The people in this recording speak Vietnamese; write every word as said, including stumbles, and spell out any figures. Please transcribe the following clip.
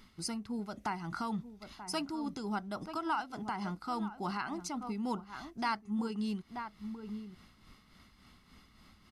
doanh thu vận tải hàng không. Doanh thu từ hoạt động cốt lõi vận tải hàng không của hãng trong quý một đạt mười nghìn